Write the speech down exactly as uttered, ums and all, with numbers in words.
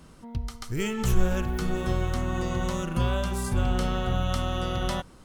incerto resta